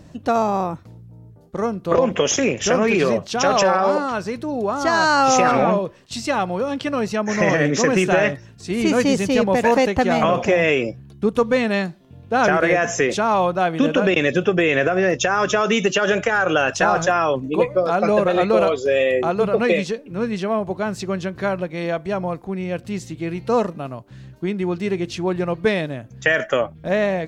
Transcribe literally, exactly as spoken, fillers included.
Pronto? Pronto? Pronto, sì, sono io. Ciao. ciao, ciao. Ah, sei tu? Ah, ciao. Ci siamo? Ci siamo, anche noi siamo noi. Mi Come sentite? Stai? Sì, sì, noi sì, ti sentiamo sì, forte e chiaro. Ok. Tutto bene? Davide. Ciao ragazzi. Ciao Davide. Tutto Davide. bene, tutto bene. Davide, ciao, ciao Dite, ciao Giancarla. Ciao, ciao. ciao. Co- allora, allora, cose. allora noi, dice, noi dicevamo poc'anzi con Giancarla che abbiamo alcuni artisti che ritornano, quindi vuol dire che ci vogliono bene. Certo. Eh,